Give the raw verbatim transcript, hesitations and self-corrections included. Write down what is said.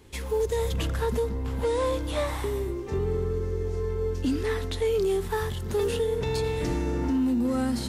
Łódeczka dopłynie, inaczej nie warto żyć. Mgła